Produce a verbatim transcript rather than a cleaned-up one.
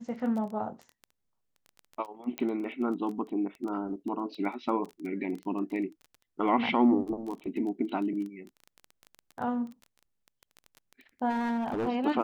نسافر مع بعض. او ممكن ان احنا نظبط ان احنا نتمرن سباحة سوا، نرجع نتمرن تاني. انا معرفش اعوم عموما، فانت ممكن تعلميني يعني. اه خلاص فخلينا اتفقنا.